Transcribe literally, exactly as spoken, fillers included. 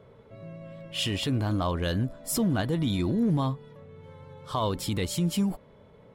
是圣诞老人送来的礼物吗？好奇的星星